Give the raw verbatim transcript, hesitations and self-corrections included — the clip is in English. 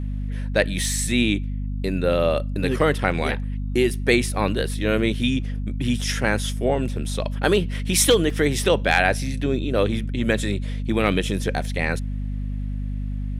that you see in the in the, the current timeline yeah. is based on this. You know what I mean? He he transformed himself. I mean, he's still Nick Fury. He's still a badass. He's doing, you know, he's, he mentioned he, he went on missions to Afghanistan.